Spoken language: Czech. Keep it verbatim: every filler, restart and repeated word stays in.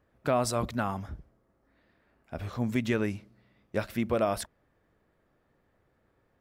kázal k nám, abychom viděli, jak vypadá